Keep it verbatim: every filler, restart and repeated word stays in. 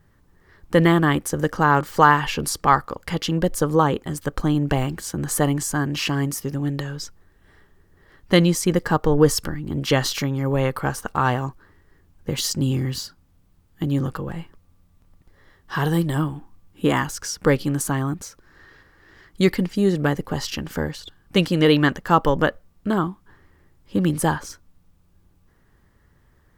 The nanites of the cloud flash and sparkle, catching bits of light as the plane banks and the setting sun shines through the windows. Then you see the couple whispering and gesturing your way across the aisle, their sneers, and you look away. "How do they know?" he asks, breaking the silence. You're confused by the question first, thinking that he meant the couple, but no, he means us.